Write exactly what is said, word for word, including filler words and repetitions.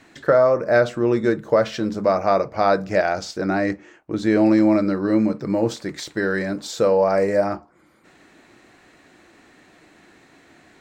crowd asked really good questions about how to podcast, and I was the only one in the room with the most experience, so I uh,